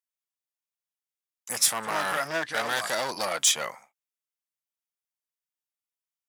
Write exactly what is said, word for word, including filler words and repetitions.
It's from our America, America Outlawed show.